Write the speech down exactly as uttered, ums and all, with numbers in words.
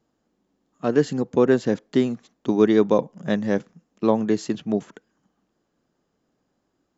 other Singaporeans have thing to worry about and have long they since moved